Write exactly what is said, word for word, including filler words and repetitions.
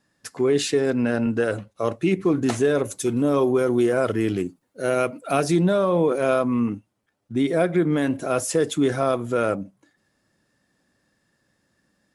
question, and uh, our people deserve to know where we are really. Uh, as you know, um, the agreement as such, we have uh,